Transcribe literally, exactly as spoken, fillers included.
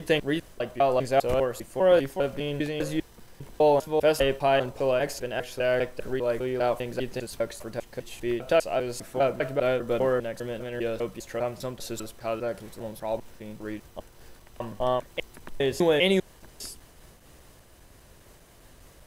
think read like things out. So of course before before being using as you full fast a pie and pull X and actually act to read like out things that you think suspects for could be touch. I was back about it, but for an experiment interview hope you try some systems how that comes along problem being read. Um um is anyway